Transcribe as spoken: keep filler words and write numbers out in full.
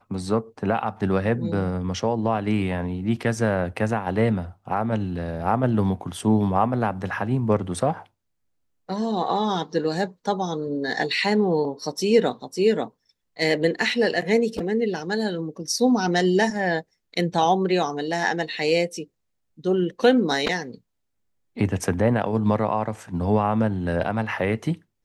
بالظبط. لا عبد الوهاب مم. آه، ما شاء الله عليه، يعني ليه كذا كذا علامة، عمل آه، عمل لأم كلثوم وعمل لعبد الحليم برضو، صح؟ اه اه عبد الوهاب طبعا، الحانه خطيره خطيره. آه من احلى الاغاني كمان اللي عملها لام كلثوم، عمل لها انت عمري، وعمل لها امل حياتي، دول قمه يعني. ايه ده، تصدقني اول مرة اعرف ان هو عمل آه، امل حياتي.